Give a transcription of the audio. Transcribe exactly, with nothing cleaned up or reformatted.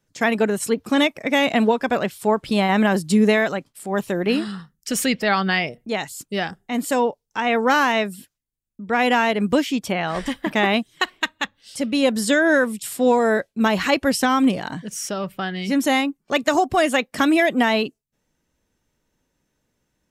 trying to go to the sleep clinic, okay, and woke up at like four p.m. and I was due there at like four thirty. To sleep there all night. Yes. Yeah. And so I arrive bright-eyed and bushy-tailed, okay, to be observed for my hypersomnia. It's so funny. You know what I'm saying? Like the whole point is like, come here at night,